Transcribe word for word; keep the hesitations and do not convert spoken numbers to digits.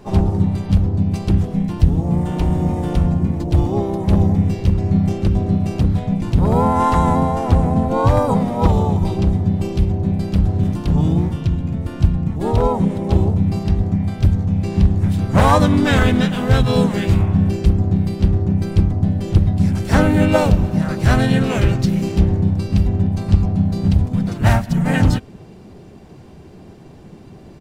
All the merriment and revelry, can I count on your love, can I count on your loyalty? When the laughter ends